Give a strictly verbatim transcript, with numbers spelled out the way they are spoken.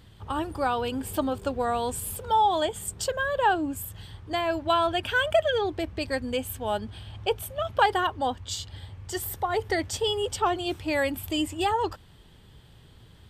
I'm growing some of the world's smallest tomatoes. Now, while they can get a little bit bigger than this one, it's not by that much. Despite their teeny tiny appearance, these yellow